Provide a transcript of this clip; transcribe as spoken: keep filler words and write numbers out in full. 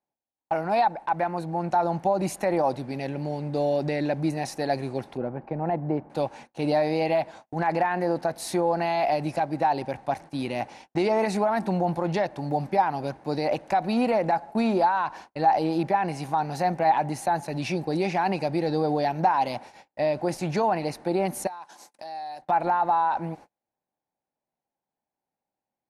Allora, noi ab- abbiamo smontato un po' di stereotipi nel mondo del business dell'agricoltura, perché non è detto che devi avere una grande dotazione eh, di capitali per partire. Devi avere sicuramente un buon progetto, un buon piano per poter e capire da qui a la, i piani si fanno sempre a distanza di cinque dieci anni, capire dove vuoi andare. Eh, questi giovani, l'esperienza eh, parlava mh,